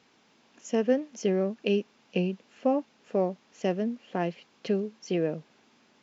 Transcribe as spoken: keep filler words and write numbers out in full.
seven zero eight eight four four seven five two zero